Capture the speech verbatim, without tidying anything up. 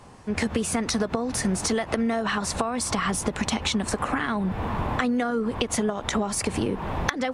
could be sent to the Boltons to let them know House Forrester has the protection of the crown. I know it's a lot to ask of you, and I